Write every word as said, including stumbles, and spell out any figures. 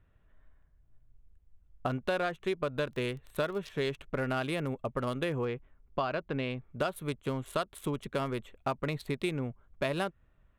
ਅੰਤਰਰਾਸ਼ਟਰੀ ਪੱਧਰ ਤੇ ਸਰਵਸ਼੍ਰੇਸ਼ਠ ਪ੍ਰਣਾਲੀਆਂ ਨੂੰ ਅਪਣਾਉਂਦੇ ਹੋਏ ਭਾਰਤ ਨੇ ਦਸ ਵਿੱਚੋਂ ਸੱਤ ਸੂਚਕਾਂ ਵਿੱਚ ਆਪਣੀ ਸਥਿਤੀ ਨੂੰ ਪਹਿਲਾਂ